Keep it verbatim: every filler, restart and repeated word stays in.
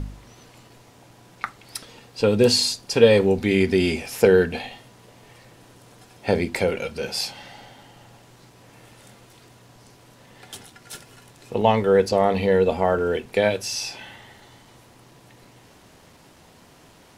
So this today will be the third heavy coat of this. The longer it's on here, the harder it gets.